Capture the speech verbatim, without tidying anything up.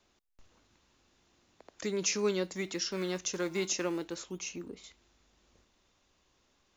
ты ничего не ответишь у меня вчера вечером это случилось